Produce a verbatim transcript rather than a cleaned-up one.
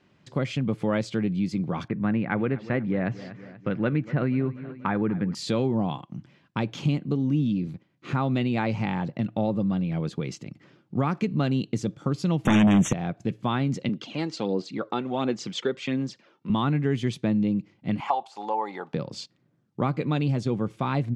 question before I started using Rocket Money, I would have said yes, but let me tell you, I would have been so wrong. I can't believe how many I had and all the money I was wasting. Rocket Money is a personal finance app that finds and cancels your unwanted subscriptions, monitors your spending, and helps lower your bills. Rocket Money has over five